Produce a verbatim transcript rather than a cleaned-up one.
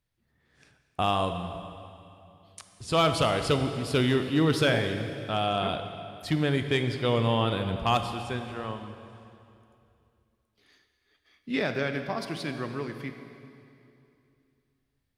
Um. So I'm sorry. So so you you were saying uh, too many things going on and imposter syndrome. Yeah, that imposter syndrome really. Fe-